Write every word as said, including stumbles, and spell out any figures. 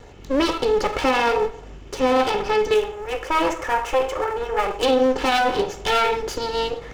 Made in Japan, care and handling. Replace cartridge only when ink tank is empty.